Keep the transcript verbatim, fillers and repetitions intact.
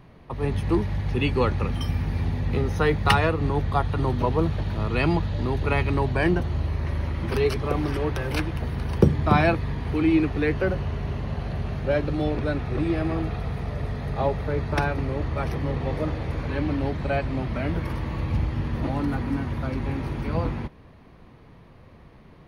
H two three quarter. Inside tire no cut, no bubble. Rim no crack, no bend. Brake drum no damage. Tire fully inflated. Tread more than three millimeters. Outside tire no cut, no bubble. Rim no crack, no bend. All nut tight and secure.